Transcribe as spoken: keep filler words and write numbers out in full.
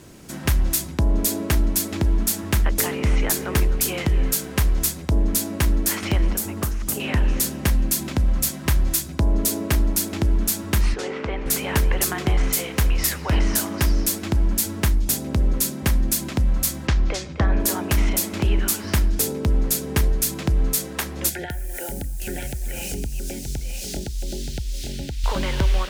Acariciando mi piel, haciéndome cosquillas. Su esencia permanece en mis huesos, tentando a mis sentidos, nublando mi mente, mi mente, con el humo